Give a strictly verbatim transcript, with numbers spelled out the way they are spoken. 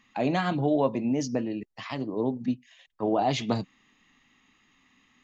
اي نعم، هو بالنسبه للاتحاد الاوروبي هو اشبه